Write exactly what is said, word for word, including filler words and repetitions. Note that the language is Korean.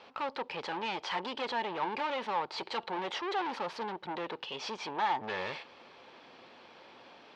카카오톡 계정에 자기 계좌를 연결해서 직접 돈을 충전해서 쓰는 분들도 계시지만 네.